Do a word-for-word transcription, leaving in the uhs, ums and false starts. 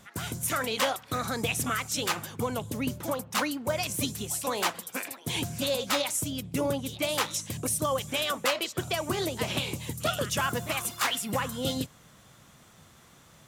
Turn it up, uh-huh, that's my jam. one oh three point three, where that Z get slammed. Yeah, yeah, I see you doing your dance, but slow it down, baby, put that wheel in your hand. Driving fast and crazy while you in your